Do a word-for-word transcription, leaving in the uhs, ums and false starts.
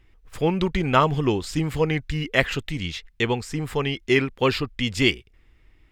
phone দুটির নাম হল সিম্ফনি টি একশো তিরিশ এবং সিম্ফনি এল পঁয়ষট্টি জে